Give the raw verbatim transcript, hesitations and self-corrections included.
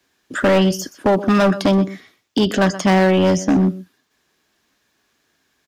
praised for promoting egalitarianism.